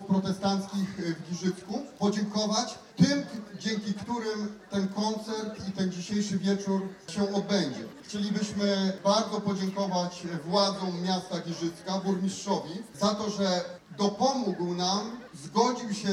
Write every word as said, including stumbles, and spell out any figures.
protestanckich w Giżycku, podziękować tym, dzięki którym ten koncert i ten dzisiejszy wieczór się odbędzie. Chcielibyśmy bardzo podziękować władzom miasta Giżycka, burmistrzowi, za to, że dopomógł nam, zgodził się